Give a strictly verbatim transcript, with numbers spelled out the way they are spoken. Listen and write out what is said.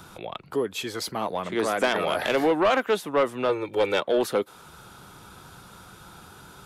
one. Good, she's a smart one. She I'm goes, glad that one. And we're right across the road from another one that also